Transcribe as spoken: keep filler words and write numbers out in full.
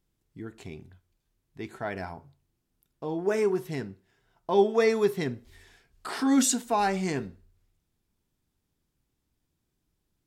your king." They cried out, "Away with him! Away with him! Crucify him!"